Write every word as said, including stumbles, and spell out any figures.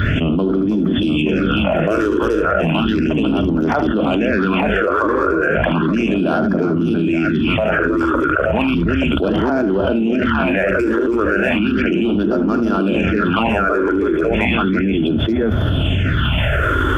موجودين في حصلوا على المدير اللي عندهم والحال وأنه يجوا من ألمانيا على أساس ألمانية جنسية